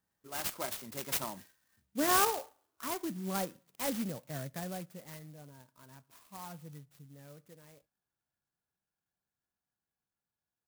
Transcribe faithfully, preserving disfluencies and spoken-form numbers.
Last question. Take us home. Well, I would like, as you know, Eric, I like to end on a on a positive note, and I